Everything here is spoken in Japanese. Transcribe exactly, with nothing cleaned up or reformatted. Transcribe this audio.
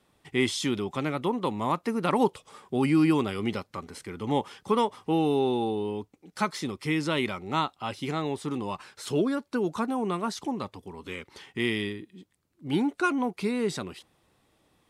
えー、市中でお金がどんどん回っていくだろうというような読みだったんですけれども、この各紙の経済欄が批判をするのは、そうやってお金を流し込んだところで、えー、民間の経営者の人